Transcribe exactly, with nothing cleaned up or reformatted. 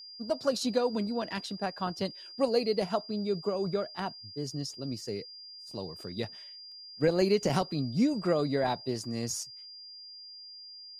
the place you go when you want action-packed content related to helping you grow your app business. Let me say it slower for you. Related to helping you grow your app business